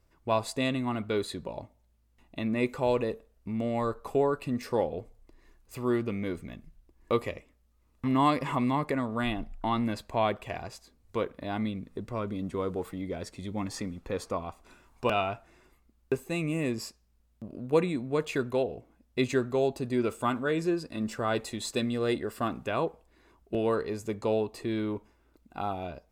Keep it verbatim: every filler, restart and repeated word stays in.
while standing on a Bosu ball, and they called it more core control through the movement. Okay, I'm not I'm not going to rant on this podcast, but I mean, it'd probably be enjoyable for you guys because you want to see me pissed off. But uh, the thing is, what do you? What's your goal? Is your goal to do the front raises and try to stimulate your front delt? Or is the goal to uh,